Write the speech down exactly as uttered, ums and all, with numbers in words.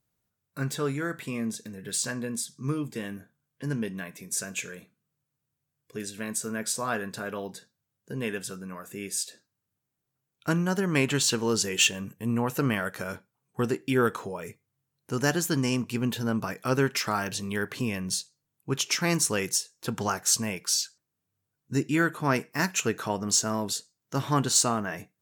until Europeans and their descendants moved in in the mid-nineteenth century. Please advance to the next slide entitled, The Natives of the Northeast. Another major civilization in North America were the Iroquois, though that is the name given to them by other tribes and Europeans, which translates to black snakes. The Iroquois actually called themselves the Haudenosaunee,